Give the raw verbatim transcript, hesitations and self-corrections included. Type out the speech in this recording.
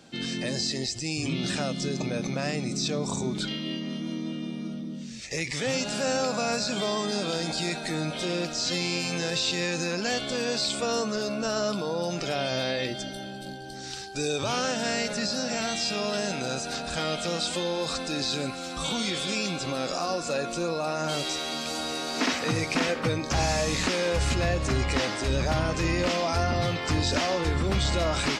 En sindsdien gaat het met mij niet zo goed. Ik weet wel waar ze wonen, want je kunt het zien als je de letters van hun naam omdraait. De waarheid is een raadsel en het gaat als volgt. Is een goede vriend, maar altijd te laat. Ik heb een eigen flat, ik heb de radio aan. Het is alweer woensdag, ik